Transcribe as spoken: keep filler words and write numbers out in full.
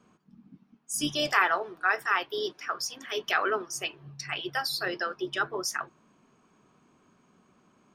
司機大佬唔該快啲，頭先喺九龍城啟德隧道跌左部手